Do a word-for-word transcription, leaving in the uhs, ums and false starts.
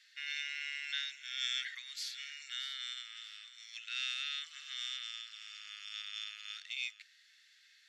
الحسنى أولئك